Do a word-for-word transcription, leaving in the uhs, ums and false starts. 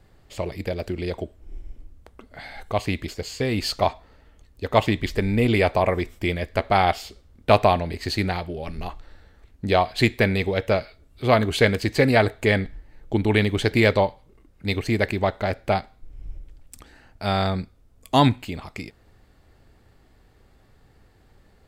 se olla itsellä tyyli joku kahdeksan pilkku seitsemän, ja kahdeksan pilkku neljä tarvittiin, että pääsi datanomiksi sinä vuonna. Ja sitten, niin kuin, että sai niin kuin sen, että sitten sen jälkeen, kun tuli niin kuin se tieto niin kuin siitäkin vaikka, että ää, A M K:in haki.